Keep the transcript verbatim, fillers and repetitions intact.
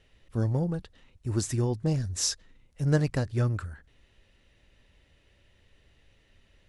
For a moment, it was the old man's, and then it got younger.